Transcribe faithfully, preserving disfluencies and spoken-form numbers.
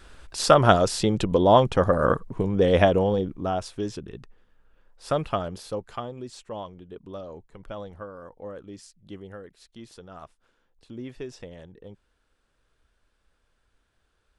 somehow seemed to belong to her, whom they had only last visited. Sometimes so kindly strong did it blow, compelling her, or at least giving her excuse enough, to leave his hand and